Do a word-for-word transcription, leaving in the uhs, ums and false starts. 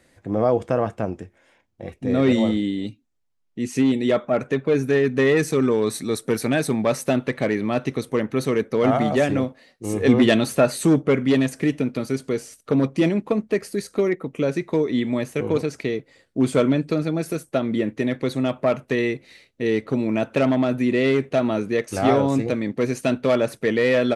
que me va a gustar bastante. Este, No, pero bueno. y, y sí, y aparte pues de, de eso, los, los personajes son bastante carismáticos, por ejemplo, sobre todo el Ah, sí. villano, s- el Ujú. villano está súper bien escrito, entonces pues como tiene un contexto histórico clásico y muestra Ujú. cosas que usualmente no se muestran, también tiene pues una parte eh, como una trama más directa, más de Claro, acción, sí. también pues están todas las peleas,